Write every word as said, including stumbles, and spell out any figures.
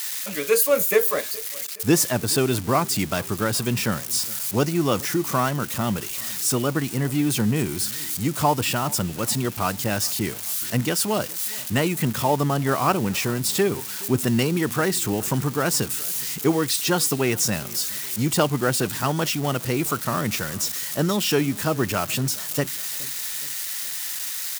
This one's different. This episode is brought to you by Progressive Insurance. Whether you love true crime or comedy, celebrity interviews or news, you call the shots on what's in your podcast queue. And guess what? Now you can call them on your auto insurance too with the Name Your Price tool from Progressive. It works just the way it sounds. You tell Progressive how much you want to pay for car insurance, and they'll show you coverage options that